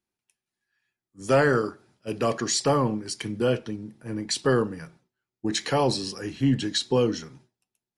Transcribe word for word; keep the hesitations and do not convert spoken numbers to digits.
There, a Doctor Stone is conducting an experiment, which causes a huge explosion.